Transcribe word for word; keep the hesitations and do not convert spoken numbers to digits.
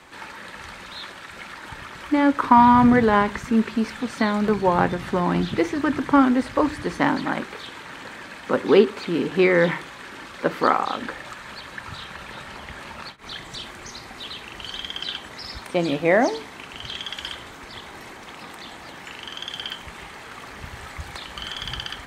Now calm, relaxing, peaceful sound of water flowing. This is what the pond is supposed to sound like. But wait till you hear the frog. Can you hear him?